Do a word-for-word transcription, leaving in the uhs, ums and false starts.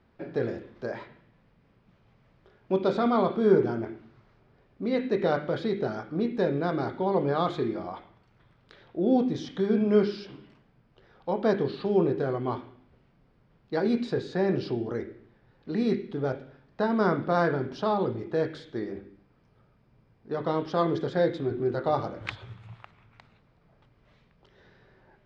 ajattelette. Mutta samalla pyydän, miettikääpä sitä, miten nämä kolme asiaa, uutiskynnys, opetussuunnitelma ja itsesensuuri, liittyvät tämän päivän psalmitekstiin, joka on psalmista seitsemänkymmentäkahdeksan.